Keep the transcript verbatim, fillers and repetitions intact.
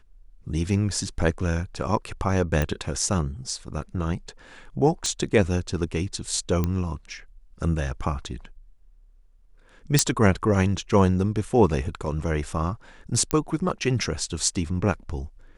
Leaving Missus Pegler to occupy a bed at her son's for that night, walked together to the gate of Stone Lodge, and there parted. Mister Gradgrind joined them before they had gone very far, and spoke with much interest of Stephen Blackpool,